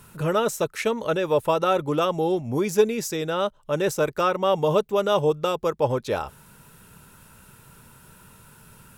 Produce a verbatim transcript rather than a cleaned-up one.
ઘણા સક્ષમ અને વફાદાર ગુલામો મુઇઝની સેના અને સરકારમાં મહત્ત્વના હોદ્દા પર પહોંચ્યા.